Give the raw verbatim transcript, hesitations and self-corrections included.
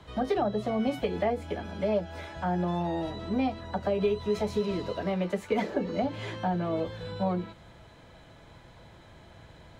もちろん私もミステリー大好きなので、あのー、ね、赤い霊柩車シリーズとかねめっちゃ好きなのでね、あのー、もう